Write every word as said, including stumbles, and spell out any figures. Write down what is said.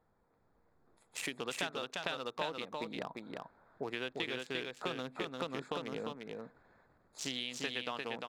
取得的战斗战斗的高点不一样，不一样。我觉得这个是更能更能说明基因在这当中